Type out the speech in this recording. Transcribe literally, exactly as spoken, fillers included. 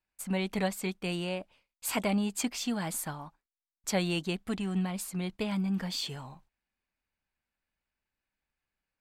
말씀을 들었을 때에 사단이 즉시 와서 저희에게 뿌리운 말씀을 빼앗는 것이요